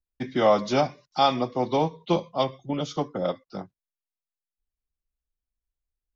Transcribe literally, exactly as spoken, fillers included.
di pioggia hanno prodotto alcune scoperte.